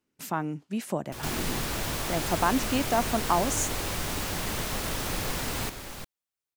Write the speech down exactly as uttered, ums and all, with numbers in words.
fangen wie vor der Pandemie. Der Verband geht davon aus,